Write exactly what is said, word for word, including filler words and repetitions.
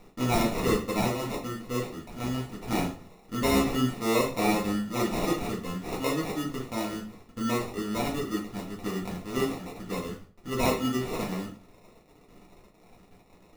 You're not sure, but I want to do closer ten after ten. You're going to select all the like six of them. Let us do define the most elaborately complicated compositions together. You're about to do the same.